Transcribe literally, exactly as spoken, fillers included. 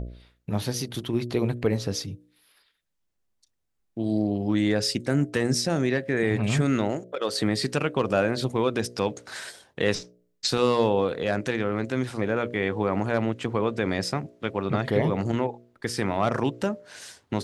No sé si tú tuviste una experiencia así. Uy, así tan tensa, mira que de Ujú. hecho no, pero sí me hiciste recordar en esos juegos de stop. es- Eso, eh, anteriormente en mi familia lo que jugamos era muchos juegos de mesa. Recuerdo una vez Ok. que jugamos uno que se llamaba Ruta. No